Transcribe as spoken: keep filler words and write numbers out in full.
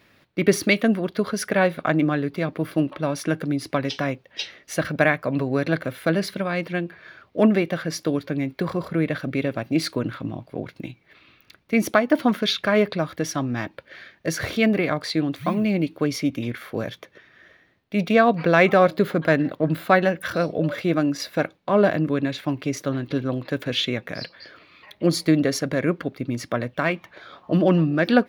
Die besmetting word toegeskryf aan die Maluti-Appelvonk plaaslike munisipaliteit se gebrek aan behoorlike vullisverwydering, onwettige storting en toegegroeide gebiede wat nie skoongemaak word nie. Ten spyte van verskeie klagtes aan M A P, is geen reaksie ontvang nie en die kwessie duur voort. Die D A bly daartoe verbind om veilige omgewings vir alle inwoners van Kestell en Klilong te verseker. Ons doen dus 'n beroep op die munisipaliteit om onmiddellik